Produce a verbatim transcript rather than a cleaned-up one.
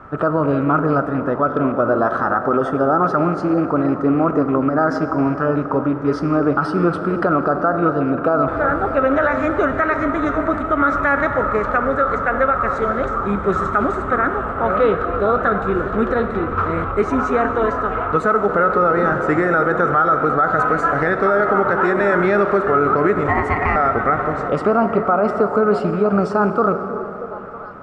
Recado del Mar de la treinta y cuatro en Guadalajara, pues los ciudadanos aún siguen con el temor de aglomerarse y contraer el COVID diecinueve. Así lo explican locatarios del mercado. Esperando que venga la gente, ahorita la gente llega un poquito más tarde porque estamos de, están de vacaciones y pues estamos esperando. Ok, todo tranquilo, muy tranquilo. Eh, es incierto esto. No se ha recuperado todavía, siguen las ventas malas, pues bajas, pues la gente todavía como que tiene miedo pues por el COVID y a comprar, pues. Esperan que para este jueves y viernes santo